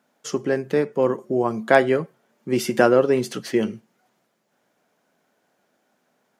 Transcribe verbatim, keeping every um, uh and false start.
Suplente por Huancayo, visitador de instrucción.